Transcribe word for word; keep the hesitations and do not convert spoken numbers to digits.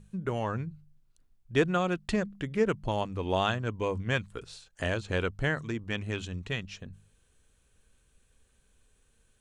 Dorn did not attempt to get upon the line above Memphis, as had apparently been his intention.